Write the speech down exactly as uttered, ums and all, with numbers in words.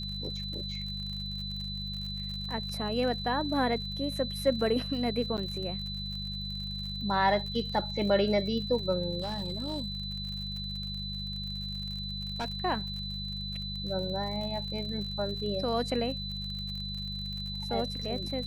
पूछ पूछ। अच्छा ये बता, भारत की सबसे बड़ी नदी कौन सी है? भारत की सबसे बड़ी नदी तो गंगा है ना। पक्का? गंगा है या फिर कौन सी है? सोच ले, सोच ले अच्छे